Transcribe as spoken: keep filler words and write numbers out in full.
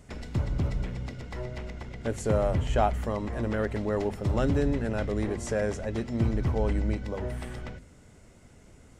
That's a shot from An American Werewolf in London, and I believe it says, "I didn't mean to call you meatloaf."